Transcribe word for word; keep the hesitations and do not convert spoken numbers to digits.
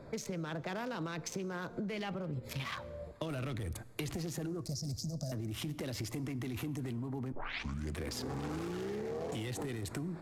se marcará la máxima de la provincia. Hola, Rocket. Este es el saludo que has elegido para dirigirte al asistente inteligente del nuevo B M W tres. ¿Y este eres tú?